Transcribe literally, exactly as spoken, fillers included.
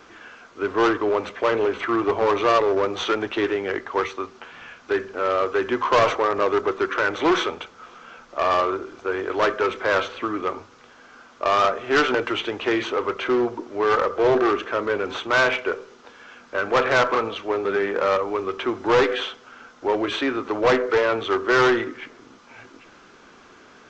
the vertical ones plainly through the horizontal ones, indicating, of course, that they, uh, they do cross one another, but they're translucent. Uh, the light does pass through them. Uh, here's an interesting case of a tube where a boulder has come in and smashed it. And what happens when the, uh, when the tube breaks? Well, we see that the white bands are very